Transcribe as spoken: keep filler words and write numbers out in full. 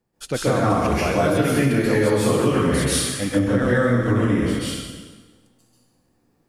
Staccato, by lifting details of littermates and comparing Perunias.